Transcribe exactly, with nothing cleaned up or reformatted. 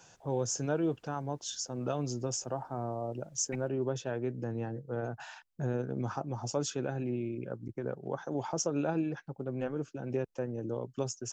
هو السيناريو بتاع ماتش سان داونز ده الصراحة، لا سيناريو بشع جدا يعني. آه، آه، ما ح- ما حصلش الأهلي قبل كده، وح- وحصل الأهلي اللي احنا كنا بنعمله في الأندية التانية اللي هو بلس